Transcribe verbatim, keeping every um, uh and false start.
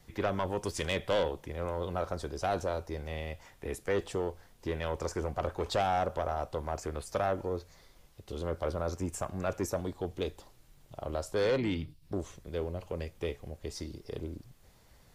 tiras más fotos, tiene todo, tiene una canción de salsa, tiene de despecho, tiene otras que son para recochar, para tomarse unos tragos. Entonces me parece un artista, un artista muy completo. Hablaste de él y uf, de una conecté, como que sí, él